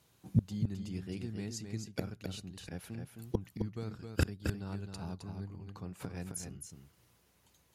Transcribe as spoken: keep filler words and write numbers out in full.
Dienen die regelmäßigen örtlichen Treffen und überregionale Tagungen und Konferenzen.